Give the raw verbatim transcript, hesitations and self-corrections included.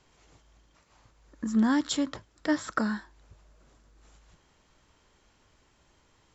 значит тоска